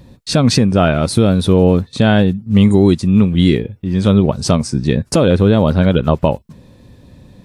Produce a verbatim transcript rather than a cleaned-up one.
像现在啊，虽然说现在名古屋已经怒夜了，已经算是晚上时间，照理来说现在晚上应该冷到爆，